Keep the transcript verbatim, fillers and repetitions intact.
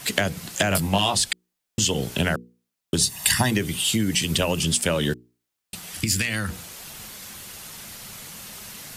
at, at a mosque in our was kind of a huge intelligence failure. He's there.